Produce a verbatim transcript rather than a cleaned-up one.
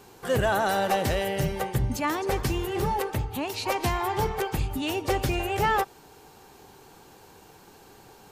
करार है, जानती हूँ है शरारत ये जो तेरा